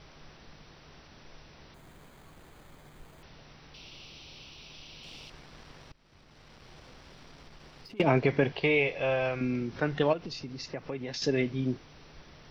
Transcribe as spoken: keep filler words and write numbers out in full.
Sì, anche perché ehm, tante volte si rischia poi di essere di